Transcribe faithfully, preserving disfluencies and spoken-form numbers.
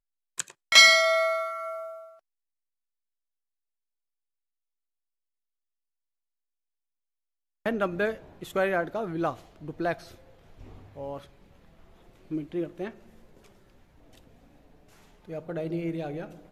नब्बे square yard का villa duplex और एंट्री करते हैं। तो यहाँ पर डाइनिंग एरिया आ गया।